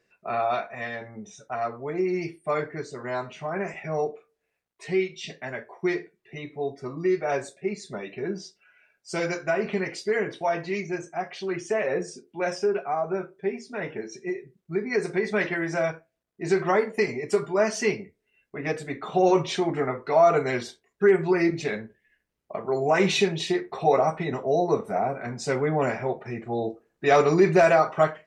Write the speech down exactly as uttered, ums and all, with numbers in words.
Uh, and uh, we focus around trying to help teach and equip people to live as peacemakers so that they can experience why Jesus actually says, blessed are the peacemakers. It, living as a peacemaker is a, is a great thing. It's a blessing. We get to be called children of God, and there's privilege and a relationship caught up in all of that. And so we want to help people be able to live that out practically.